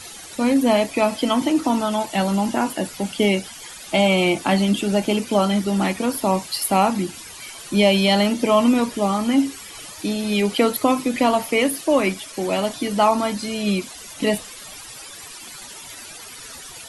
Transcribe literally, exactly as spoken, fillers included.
Pois é, pior que não tem como eu não- ela não ter acesso, porque é, a gente usa aquele planner do Microsoft, sabe? E aí ela entrou no meu planner e o que eu desconfio que ela fez foi, tipo, ela quis dar uma de